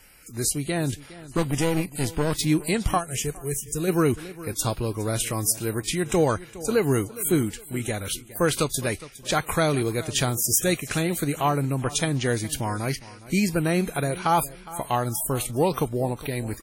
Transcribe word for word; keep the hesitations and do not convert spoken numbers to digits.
This weekend, Rugby Daily is brought to you in partnership with Deliveroo. Get top local restaurants delivered to your door. Deliveroo, food, we get it. First up today, Jack Crowley will get the chance to stake a claim for the Ireland number ten jersey tomorrow night. He's been named at out half for Ireland's first World Cup warm-up game with